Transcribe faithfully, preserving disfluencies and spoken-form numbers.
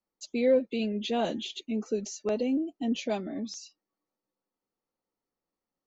His fear of being judged includes sweating and tremors.